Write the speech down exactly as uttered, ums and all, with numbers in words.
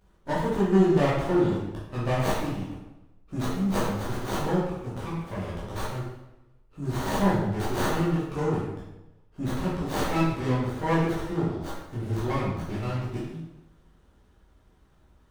Offer to rule by toil and by speed, whose incense is the smoke of the campfire to the south, whose song is the sound of going, whose temples stand beyond the farthest hills in his land behind thee.